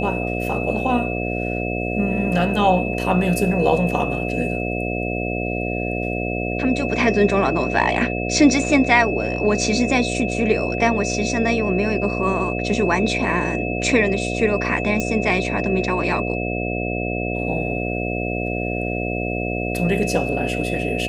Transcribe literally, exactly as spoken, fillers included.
哇，法国的话，嗯，难道他没有尊重劳动法吗之类的？他们就不太尊重劳动法呀，甚至现在我我其实在去居留，但我其实相当于我没有一个和就是完全确认的居留卡，但是现在 H R 都没找我要过。哦，从这个角度来说，确实也是。